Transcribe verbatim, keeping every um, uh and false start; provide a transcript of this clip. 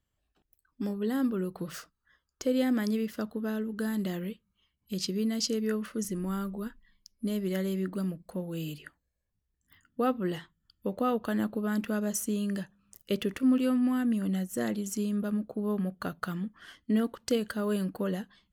Mu bulambulukufu teri amanyi bifa ku baaluganda lwe, ekibiina ky'ebyobufuzi mw'agwa n'ebirala ebigwa mu kkowe eryo. Wabula okwawukana ku bantu abasinga, ettutumu ly'omwami ono azze alizimba mu kuba omukkakkamu n'okuteekawo enkola